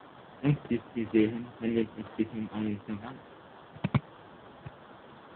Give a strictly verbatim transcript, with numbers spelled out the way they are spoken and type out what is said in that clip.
Rechts ist die Sehen, wendet es sich um einen Verwandten.